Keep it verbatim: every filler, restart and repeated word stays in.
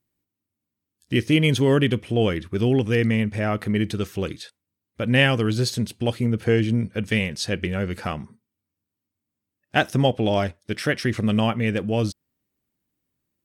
The Athenians were already deployed, with all of their manpower committed to the fleet, but now the resistance blocking the Persian advance had been overcome. At Thermopylae, the treachery from the nightmare that was